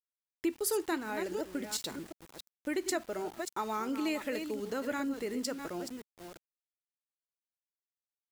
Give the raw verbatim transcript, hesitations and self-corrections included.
திப்பு சுல்தான் ஆளுங்க பிடிச்சிட்டாங்க. பிடிச்சப்புறம் அவன் ஆங்கிலேயர்களுக்கு உதவுறான்னு தெரிஞ்சப்புறம்